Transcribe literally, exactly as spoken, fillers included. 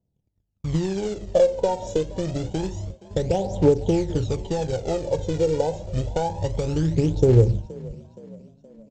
The aircraft safety duties, cadets were told to secure their own oxygen mask before attending to children.